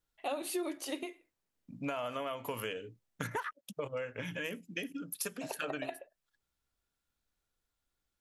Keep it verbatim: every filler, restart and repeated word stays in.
É um chute. Não, não é um coveiro. Que horror. Eu nem, nem tinha pensado nisso.